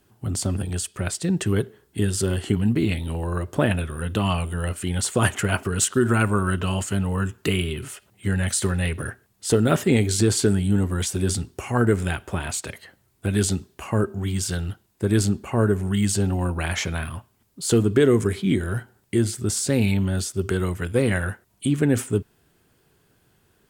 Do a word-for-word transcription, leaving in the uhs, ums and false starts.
when something is pressed into it, is a human being, or a planet, or a dog, or a Venus flytrap, or a screwdriver, or a dolphin, or Dave, your next-door neighbor. So nothing exists in the universe that isn't part of that plastic, that isn't part reason, that isn't part of reason or rationale. So the bit over here is the same as the bit over there, even if the